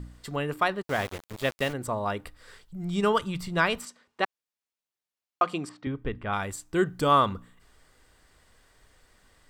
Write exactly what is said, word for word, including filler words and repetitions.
She wanted to fight the dragon. And Jeff Dennon's all like, you know what, you two knights? That's fucking stupid, guys. They're dumb.